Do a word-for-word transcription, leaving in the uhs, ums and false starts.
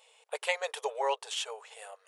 I came into the world to show him